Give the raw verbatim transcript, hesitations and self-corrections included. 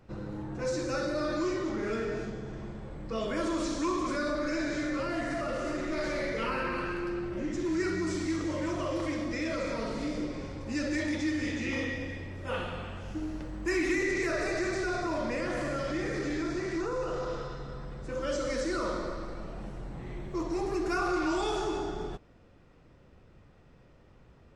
A cidade era muito grande. Talvez os frutos eram grandes demais para ser carregado. A gente não ia conseguir comer uma uva inteira sozinho. Ia ter que dividir. Ah, tem gente que até diante da promessa da bênção de Deus reclama. Você conhece alguém assim, não? Eu compro um carro novo.